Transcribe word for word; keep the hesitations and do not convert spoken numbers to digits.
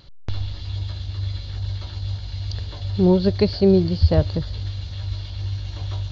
музыка семидесятых